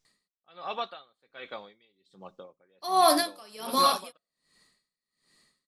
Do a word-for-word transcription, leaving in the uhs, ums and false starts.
あの、アバターの世界観をイメージしてもらったら分かりやすいんですけど。ああ、なんか山、